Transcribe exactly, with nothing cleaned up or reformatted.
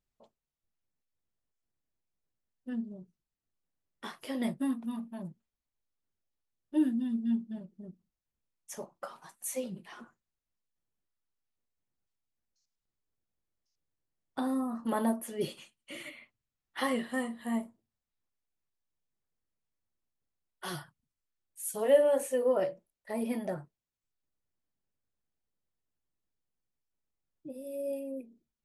うんうん。あ、去年。うんうんうん。うんうんうんうんうん。そっか、暑いんだ。ああ、真夏日。はいはいはい。あ、それはすごい。大変だ。ええ